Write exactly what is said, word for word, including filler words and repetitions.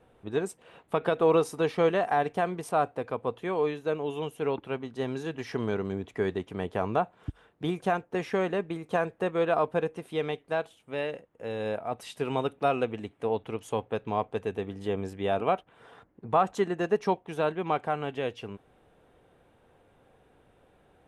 biliriz. Fakat orası da şöyle erken bir saatte kapatıyor. O yüzden uzun süre oturabileceğimizi düşünmüyorum Ümitköy'deki mekanda. Bilkent'te şöyle, Bilkent'te böyle aperatif yemekler ve e, atıştırmalıklarla birlikte oturup sohbet muhabbet edebileceğimiz bir yer var. Bahçeli'de de çok güzel bir makarnacı açılmış.